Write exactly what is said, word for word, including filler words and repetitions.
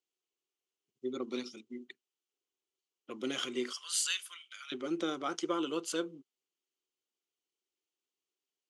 حبيبي ربنا يخليك. ربنا يخليك، خلاص زي الفل. يبقى انت بعت لي بقى على الواتساب